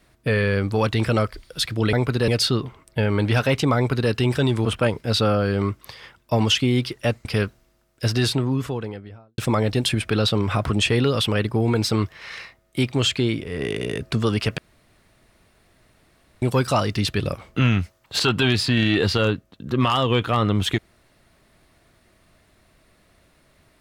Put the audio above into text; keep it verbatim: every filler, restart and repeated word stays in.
øh, hvor Adinkra nok skal bruge længere på det der tid. Øh, men vi har rigtig mange på det der Adinkra-niveau spring, altså, øh, og måske ikke at kan... Altså det er sådan en udfordring, at vi har for mange af den type spillere, som har potentialet og som er rigtig gode, men som ikke måske, øh, du ved, vi kan en ryggrad i de spillere. Mm. Så det vil sige, altså det er meget ryggraden, der måske